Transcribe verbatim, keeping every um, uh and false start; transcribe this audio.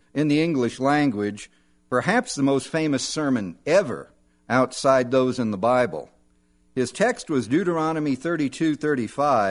in the English language, perhaps the most famous sermon ever outside those in the Bible. His text was Deuteronomy thirty-two thirty-five.